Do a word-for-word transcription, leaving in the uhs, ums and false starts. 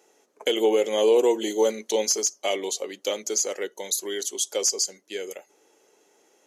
El gobernador obligó entonces a los habitantes a reconstruir sus casas en piedra.